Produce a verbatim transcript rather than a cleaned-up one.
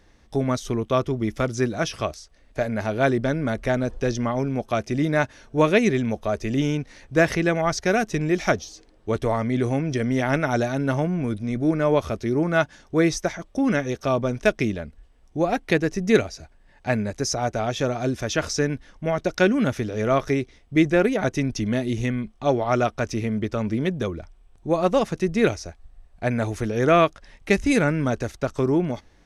قوم السلطات بفرز الأشخاص، فإنها غالبا ما كانت تجمع المقاتلين وغير المقاتلين داخل معسكرات للحجز، وتعاملهم جميعا على أنهم مذنبون وخطيرون ويستحقون عقابا ثقيلا. وأكدت الدراسة أن تسعة عشر ألف شخص معتقلون في العراق بذريعة انتمائهم أو علاقتهم بتنظيم الدولة. وأضافت الدراسة أنه في العراق كثيرا ما تفتقر